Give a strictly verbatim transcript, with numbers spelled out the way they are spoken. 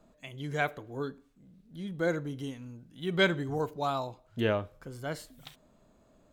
and you have to work, you better be getting, you better be worthwhile. Yeah. Because that's,